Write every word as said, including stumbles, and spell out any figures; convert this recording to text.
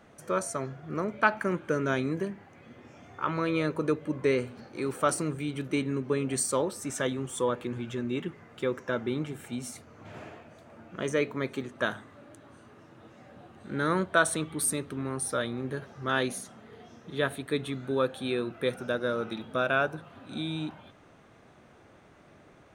situação. Não tá cantando ainda. Amanhã, quando eu puder, eu faço um vídeo dele no banho de sol, se sair um sol aqui no Rio de Janeiro, que é o que tá bem difícil. Mas aí como é que ele tá? Não tá cem por cento manso ainda, mas já fica de boa aqui eu perto da gaiola dele parado. E